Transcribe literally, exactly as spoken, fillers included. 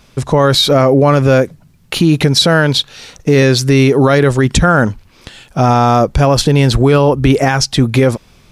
Of course, uh, one of the key concerns is the right of return. Uh, Palestinians will be asked to give